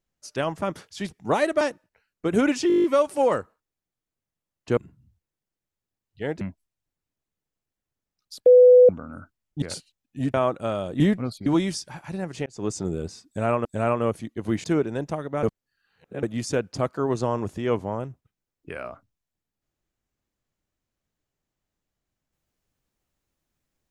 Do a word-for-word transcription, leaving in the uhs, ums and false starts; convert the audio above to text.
down five. She's right about, but who did she vote for? Joe. Guaranteed. Burner. Yes. You down. Uh, you. Well, you. I didn't have a chance to listen to this, and I don't know. And I don't know if you if we should do it and then talk about it. But you said Tucker was on with Theo Vaughn. Yeah.